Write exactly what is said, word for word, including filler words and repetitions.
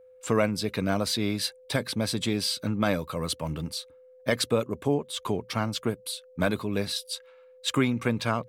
Forensic analyses, text messages and mail correspondence, expert reports, court transcripts, medical lists, screen printouts,